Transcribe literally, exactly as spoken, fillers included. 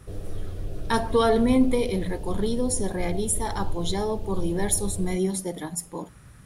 Actualmente el recorrido se realiza apoyado por diversos medios de transporte.